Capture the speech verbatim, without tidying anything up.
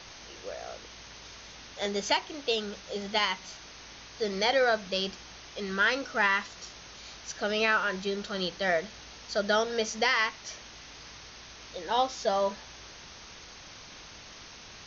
world. And the second thing is that the Nether update in Minecraft is coming out on June twenty-third. So don't miss that. And also,